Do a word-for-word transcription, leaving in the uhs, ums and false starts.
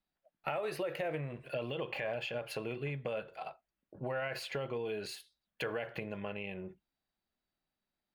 I always like having a little cash, absolutely, but uh, where I struggle is directing the money and